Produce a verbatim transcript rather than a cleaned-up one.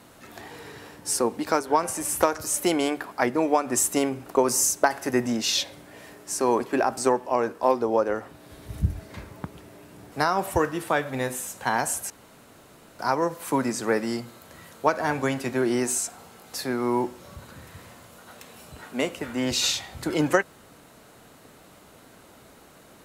So because once it starts steaming, I don't want the steam goes back to the dish. So it will absorb all, all the water. Now forty-five minutes passed. Our food is ready. What I'm going to do is to make a dish to invert